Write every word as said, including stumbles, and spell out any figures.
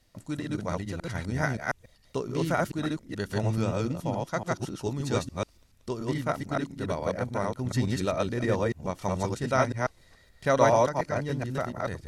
quy định của học chất thải nguy hại, tội vi phạm quy định về phòng ngừa ứng phó khắc phục sự cố môi trường, tội vi phạm quy định về bảo vệ an toàn công trình thủy lợi, đê điều và phòng chống thiên tai. Theo đó, các cá nhân vi phạm có thể